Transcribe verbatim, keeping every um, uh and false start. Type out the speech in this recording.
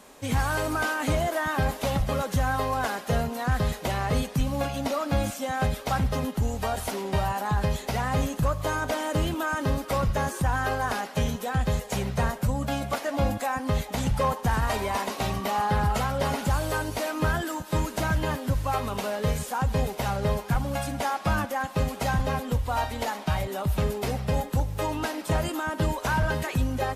Halmahera ke Pulau Jawa Tengah, dari timur Indonesia pantunku bersuara, dari kota Beriman, kota Salatiga, cintaku dipertemukan di kota yang indah. Jalan-jalan ke Maluku, jangan lupa membeli sagu. Kalau kamu cinta padaku, jangan lupa bilang I love you.